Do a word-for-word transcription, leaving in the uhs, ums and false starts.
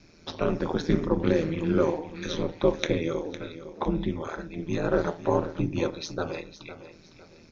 Nonostante questi problemi, Law esortò Keogh a continuare ad inviare rapporti di avvistamenti.